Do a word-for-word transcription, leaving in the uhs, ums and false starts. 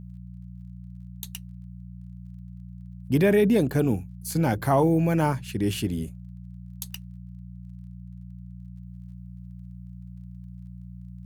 Gidan Rediyon Kano suna kawo mana shirye-shirye.